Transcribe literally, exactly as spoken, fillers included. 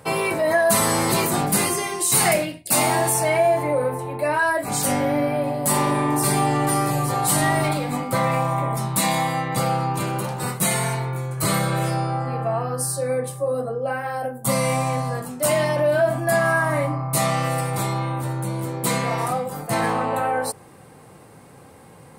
Search for the light of day in the dead of night. We've all found our